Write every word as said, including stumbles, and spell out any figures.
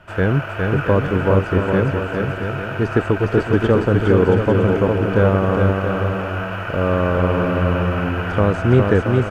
F M, patru Vați F M, este făcută special pentru Europa, pentru a putea uh, transmite